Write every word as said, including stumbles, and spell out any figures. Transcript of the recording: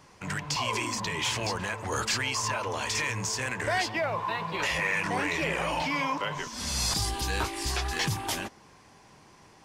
T V station, four network, three satellites, ten senators. Thank you. Thank you. And Thank radio. You. Thank you. Thank you.